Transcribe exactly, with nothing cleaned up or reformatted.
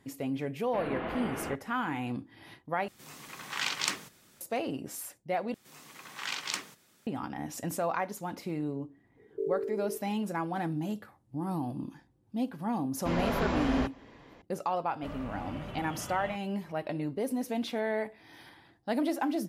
these things, your joy, your peace, your time, right? Space that we be honest. And so I just want to work through those things, and I want to make room, make room. So May for me is all about making room. And I'm starting like a new business venture. Like I'm just, I'm just